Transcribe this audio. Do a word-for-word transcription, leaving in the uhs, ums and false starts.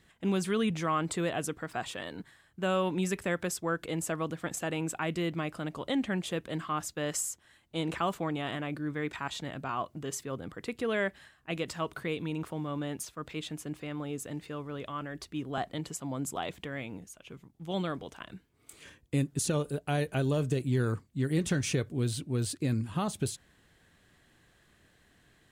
and was really drawn to it as a profession. Though music therapists work in several different settings, I did my clinical internship in hospice in California, and I grew very passionate about this field in particular. I get to help create meaningful moments for patients and families and feel really honored to be let into someone's life during such a vulnerable time. And so I, I love that your your internship was was in hospice.